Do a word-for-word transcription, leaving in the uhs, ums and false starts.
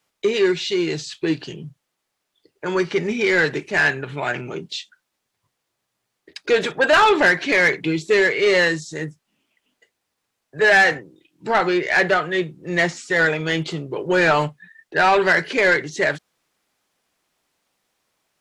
he or she is speaking, and we can hear the kind of language. Because with all of our characters, there is that probably I don't need necessarily mention, but well, that all of our characters have